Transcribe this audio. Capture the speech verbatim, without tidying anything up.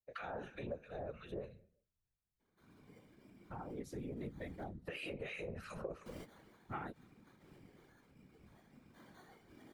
खास भी लग रहा है मुझे। हाँ ये सही देखने का सही है। हाँ